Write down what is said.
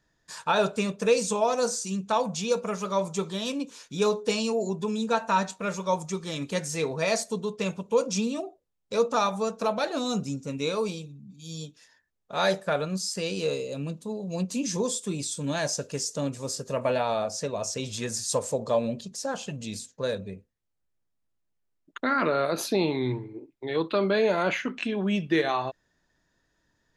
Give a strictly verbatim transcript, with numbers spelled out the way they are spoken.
Ah, eu tenho três horas em tal dia para jogar o videogame e eu tenho o domingo à tarde para jogar o videogame. Quer dizer, o resto do tempo todinho eu tava trabalhando, entendeu? E, e ai, cara, eu não sei, é, é muito, muito injusto isso, não é? Essa questão de você trabalhar, sei lá, seis dias e só folgar um. O que que você acha disso, Kleber? Cara, assim, eu também acho que o ideal